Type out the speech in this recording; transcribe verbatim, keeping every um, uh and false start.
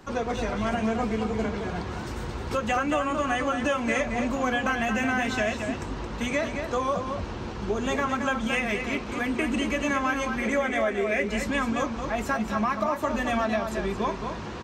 देखो शर्माना देखो बिल्कुल रख लेना। तो जान दो, उन्होंने तो नहीं बोलते होंगे, उनको वो रेटा नहीं देना है शायद, ठीक है। तो बोलने का मतलब ये है कि तेईस के दिन हमारी एक वीडियो आने वाली है जिसमें हम लोग ऐसा धमाका ऑफर देने वाले हैं आप सभी को।